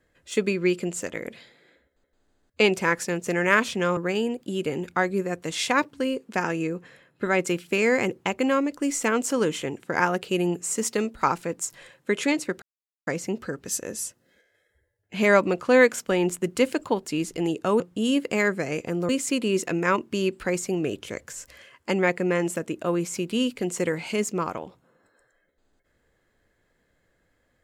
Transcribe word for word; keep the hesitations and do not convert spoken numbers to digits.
should be reconsidered. In Tax Notes International, Rain Eden argued that the Shapley value provides a fair and economically sound solution for allocating system profits for transfer pricing purposes. Harold McClure explains the difficulties in the Yves Hervé and O E C D's Amount B pricing matrix and recommends that the O E C D consider his model.